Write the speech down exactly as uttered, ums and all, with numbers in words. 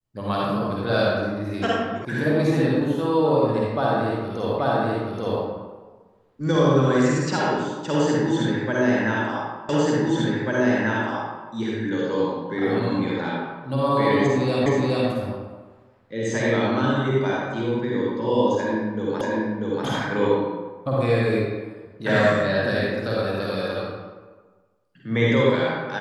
Lo mató, porque claro, sí, sí, sí. Que creo que se le puso en la espalda y explotó, espalda y explotó. No, no, ese es Chaos. Chaos se le puso en la espalda de Nappa. Chaos se le puso en la espalda de Nappa y explotó, Ah, pero murió no, tal. no me Pero acuerdo el, cómo se llama, cómo se llama esa. el Cyberman le partió, pero todo, o sea, lo masacró. Ok, ok. Ya, bueno, ya, está bien, te toca, te toca, te toca. Me toca.